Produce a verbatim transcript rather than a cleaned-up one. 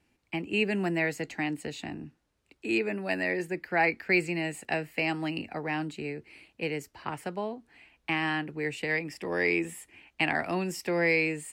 And even when there's a transition, even when there's the cra- craziness of family around you, it is possible. And we're sharing stories and our own stories